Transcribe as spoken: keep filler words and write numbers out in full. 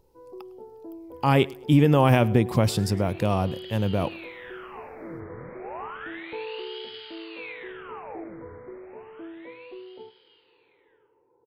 I, even though I have big questions about God and about